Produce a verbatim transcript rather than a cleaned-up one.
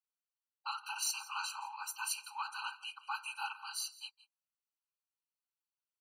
El tercer blasó està situat a l'antic pati d'armes.